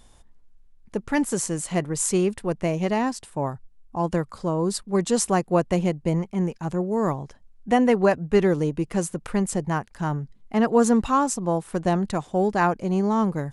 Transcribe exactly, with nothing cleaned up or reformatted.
The princesses had received what they had asked for. All their clothes were just like what they had been in the other world. Then they wept bitterly because the prince had not come, and it was impossible for them to hold out any longer.